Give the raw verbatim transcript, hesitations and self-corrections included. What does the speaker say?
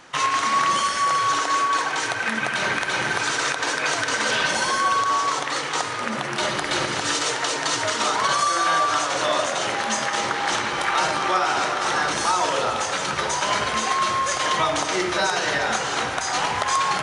Paola from Italia.